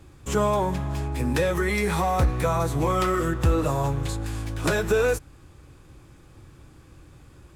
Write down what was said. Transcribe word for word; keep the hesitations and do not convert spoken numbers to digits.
Strong in every heart, God's word belongs. Plant the